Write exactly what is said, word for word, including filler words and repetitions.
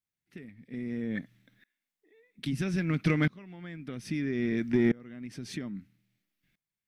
Eh, quizás en nuestro mejor momento así de, de organización.